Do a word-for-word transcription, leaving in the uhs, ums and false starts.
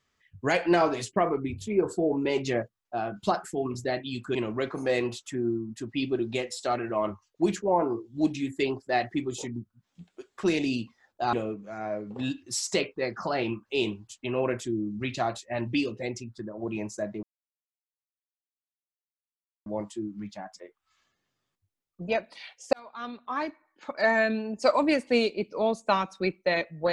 Right now, there's probably three or four major uh, platforms that you could, you know, recommend to, to people to get started on. Which one would you think that people should clearly uh, you know, uh, stake their claim in, in order to reach out and be authentic to the audience that they want to reach out to? Yep. So um, I um, so obviously it all starts with the web.